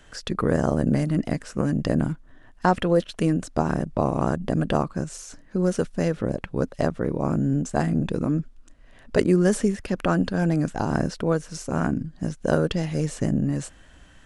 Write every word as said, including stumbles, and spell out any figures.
to grill and made an excellent dinner, after which the inspired bard Demodocus, who was a favorite with everyone, sang to them. But Ulysses kept on turning his eyes towards the sun, as though to hasten his